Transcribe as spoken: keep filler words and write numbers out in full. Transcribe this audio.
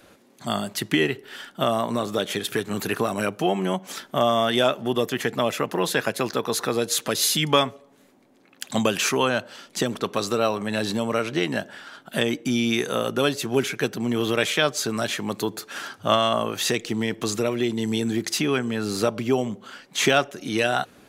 Теперь у нас, да, через пять минут рекламы, я помню. Я буду отвечать на ваши вопросы. Я хотел только сказать спасибо большое тем, кто поздравил меня с днем рождения. И давайте больше к этому не возвращаться, иначе мы тут всякими поздравлениями и инвективами забьем чат. Я